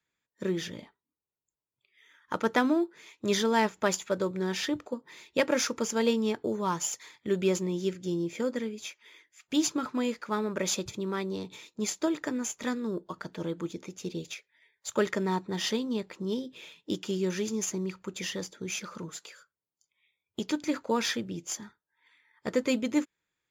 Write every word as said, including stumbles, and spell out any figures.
рыжие. А потому, не желая впасть в подобную ошибку, я прошу позволения у вас, любезный Евгений Федорович, в письмах моих к вам обращать внимание не столько на страну, о которой будет идти речь, сколько на отношение к ней и к ее жизни самих путешествующих русских. И тут легко ошибиться. От этой беды